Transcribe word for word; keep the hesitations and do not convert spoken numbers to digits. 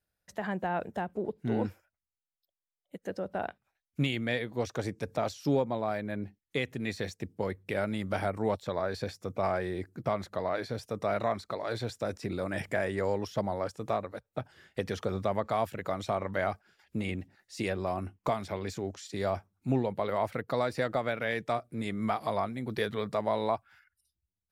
tähän tämä, tämä puuttuu. Hmm. Että tuota... Niin, me, koska sitten taas suomalainen etnisesti poikkeaa niin vähän ruotsalaisesta tai tanskalaisesta tai ranskalaisesta, että sille on ehkä ei ole ollut samanlaista tarvetta. Että jos katsotaan vaikka Afrikan sarvea, niin siellä on kansallisuuksia. Mulla on paljon afrikkalaisia kavereita, niin mä alan niin kuin tietyllä tavalla